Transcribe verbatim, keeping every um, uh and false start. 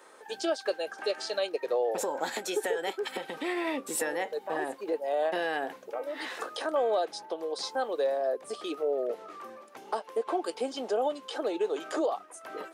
いちわしかね活躍してないんだけど、そう実際はね実際はね大好きでね、うん、プラゴニックキャノンはちょっともう推しなので、ぜひもうあえ今回展示にドラゴニックキャノンいるの行くわっつって